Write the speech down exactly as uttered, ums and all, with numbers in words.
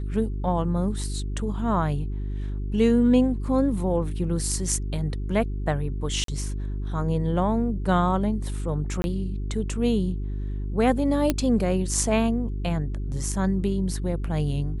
grew almost too high. Blooming convolvuluses and blackberry bushes hung in long garlands from tree to tree, where the nightingale sang and the sunbeams were playing.